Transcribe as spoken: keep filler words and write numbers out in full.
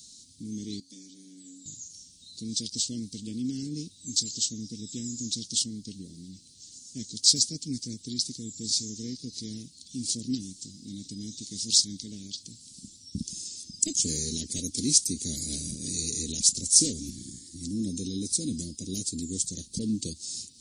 numeri per, con un certo suono per gli animali, un certo suono per le piante, un certo suono per gli uomini. Ecco, c'è stata una caratteristica del pensiero greco che ha informato la matematica e forse anche l'arte. Poi c'è la caratteristica e, e l'astrazione. In una delle lezioni abbiamo parlato di questo racconto